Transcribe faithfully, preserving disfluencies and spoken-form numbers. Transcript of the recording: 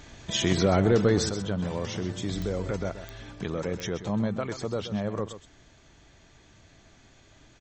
Iz Zagreba i Srđan Milošević iz Beograda. Bilo reči o tome da li sadašnja evropska